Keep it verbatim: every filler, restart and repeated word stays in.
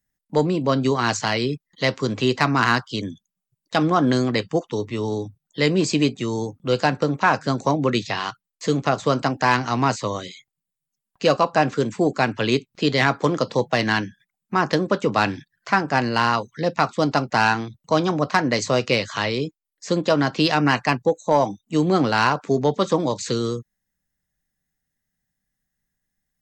บ่มีบ่อนอยู่อาศัยและพื้นที่ทำมาหากินจำนวนหนึ่งได้ปลูกตูบอยู่และมีชีวิตอยู่โดยการพึ่งพาเครื่องของบริจาคซึ่งภาคส่วนต่างๆเอามาซอยเกี่ยวกับการฟื้นฟูการผลิตที่ได้รับผลกระทบไปนั้นมาถึงปัจจุบันทางการลาวและภาคส่วนต่างๆก็ยังบ่ทันได้ซอยแก้ไขซึ่งเจ้าหน้าที่อำนาจการปกครองอยู่เมืองลาวผู้บ่ประสงค์ออกสื่อ